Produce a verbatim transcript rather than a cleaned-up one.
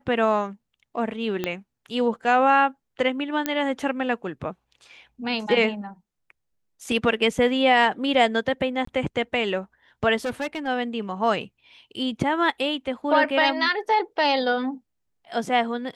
pero horrible. Y buscaba tres mil maneras de echarme la culpa. Me Eh, imagino. sí, porque ese día, mira, no te peinaste este pelo. Por eso fue que no vendimos hoy. Y chama, ey, te juro Por que era, peinarse el pelo. o sea, es un,